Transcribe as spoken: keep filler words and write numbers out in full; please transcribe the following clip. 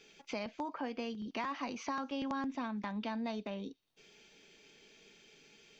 姐夫佢哋而家喺筲箕灣站等緊你哋